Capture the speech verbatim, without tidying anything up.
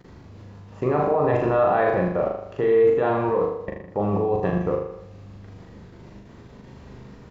Singapore National Eye Centre, Kay Siang Road and Punggol Central.